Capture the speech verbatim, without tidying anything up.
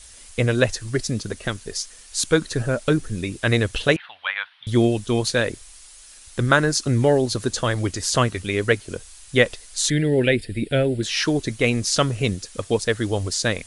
in a letter written to the Countess, spoke to her openly and in a playful way of your daughter. The manners and morals of the time were decidedly irregular, yet sooner or later the Earl was sure to gain some hint of what everyone was saying.